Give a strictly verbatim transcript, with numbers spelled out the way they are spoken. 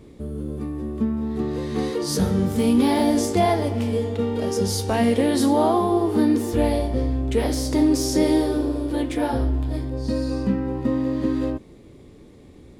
Something as delicate as a spider's woven thread, dressed in silver droplets.